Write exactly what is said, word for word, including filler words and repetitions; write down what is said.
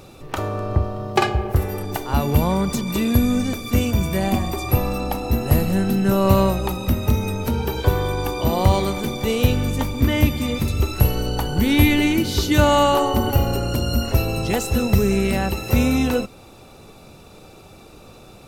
I want to do the things that let her know, all of the things that make it really show just the way I feel.